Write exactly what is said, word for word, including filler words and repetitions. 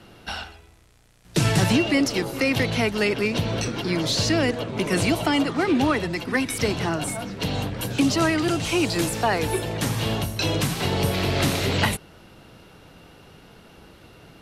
Have you been to your favorite keg lately? You should, because you'll find that we're more than the great steakhouse. Enjoy a little Cajun spice.